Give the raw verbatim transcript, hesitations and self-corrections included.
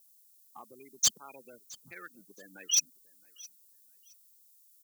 I believe it's part of the heritage of our nation.